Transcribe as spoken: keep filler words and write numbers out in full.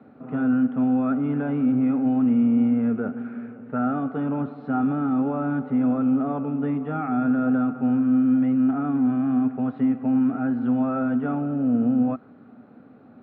توكلت وإليه أنيب فاطر السماوات والأرض جعل لكم من أنفسكم أزواجا